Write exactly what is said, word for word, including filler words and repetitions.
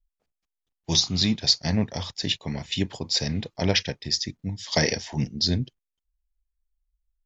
Wussten Sie, dass einundachtzig Komma vier Prozent aller Statistiken frei erfunden sind?